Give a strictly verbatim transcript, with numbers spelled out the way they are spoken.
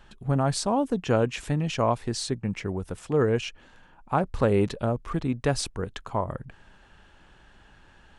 When I saw the judge finish off his signature with a flourish, I played a pretty desperate card.